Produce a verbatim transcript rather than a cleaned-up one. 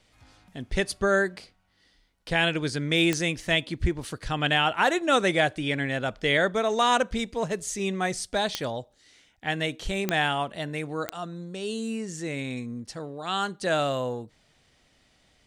and Pittsburgh. Canada was amazing. Thank you, people, for coming out. I didn't know they got the internet up there, but a lot of people had seen my special, and they came out, and they were amazing. Toronto.